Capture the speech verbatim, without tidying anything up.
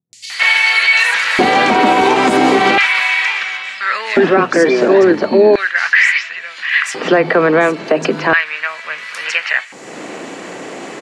Old rockers, old, old rockers, you know. It's like coming around back in time, you know, when, when you get to that